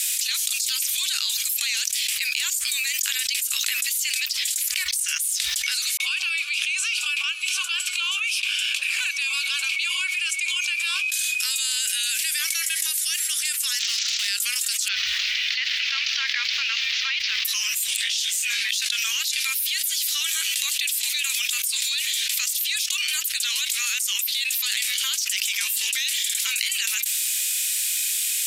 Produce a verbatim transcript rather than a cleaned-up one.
klappt und das wurde auch gefeiert. Im ersten Moment allerdings auch ein bisschen mit Skepsis. Also gefreut habe ich mich riesig, mein Mann nicht so ganz, glaube ich. Der war gerade am Bier holen, wie das Ding runterkam. Aber äh, ne, wir haben dann mit ein paar Freunden noch hier im Vereinshaus gefeiert. War noch ganz schön. Letzten Samstag gab es dann das zweite Frauenvogelschießen in Meschede Nord. Über vierzig Frauen hatten Bock, den Vogel darunter zu holen. Fast vier Stunden hat es gedauert, war also auf jeden Fall ein hartnäckiger Vogel. Am Ende hat